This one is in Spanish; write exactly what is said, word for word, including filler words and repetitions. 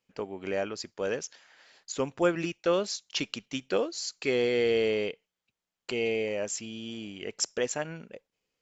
googlealo si puedes. Son pueblitos chiquititos que, que así expresan